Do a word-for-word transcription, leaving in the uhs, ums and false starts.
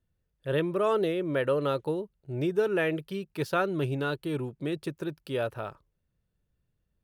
Rembrandt ने Madonna को Netherlands की किसान महिना के रूप में चित्रित किया था।